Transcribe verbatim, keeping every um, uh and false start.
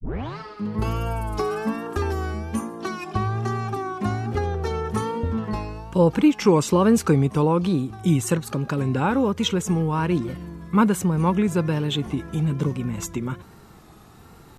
Po priču o slovenskoj mitologiji i srpskom kalendaru otišle smo u Arilje, mada smo je mogli zabeležiti i na drugim mestima.